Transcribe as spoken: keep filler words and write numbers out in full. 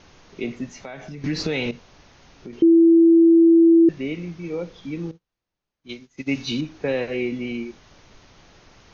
Ele se disfarça de Bruce Wayne. Porque dele virou aquilo. E ele se dedica, ele